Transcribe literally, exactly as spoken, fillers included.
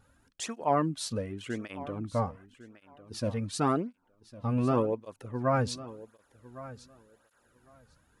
Two armed slaves remained on guard. The setting sun hung low above the horizon.